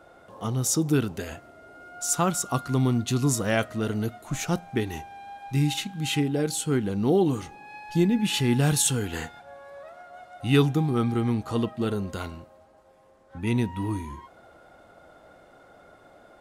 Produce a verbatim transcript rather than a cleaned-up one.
anasıdır de. Sars aklımın cılız ayaklarını, kuşat beni. Değişik bir şeyler söyle ne olur. Yeni bir şeyler söyle. Yıldım ömrümün kalıplarından. Beni duy.